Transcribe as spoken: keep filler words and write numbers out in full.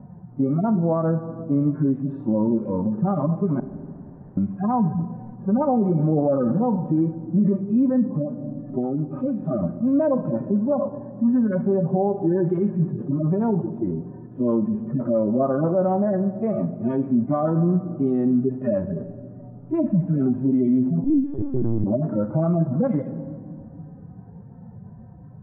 The amount of water increases slowly over time to one thousand. So not only is more water available to you, you can even put storm tanks on it, metal tanks as well. This is actually a whole irrigation system available to you. So just put a water outlet on there and bam, now you can garden in the desert. If you found this video useful, like or comment, or